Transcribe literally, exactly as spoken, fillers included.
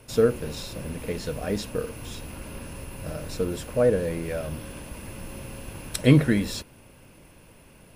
surface in the case of icebergs. Uh, so there's quite a um, increase